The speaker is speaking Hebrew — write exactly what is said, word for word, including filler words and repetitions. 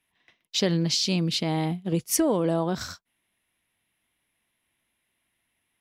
של נשים שריצו לאורך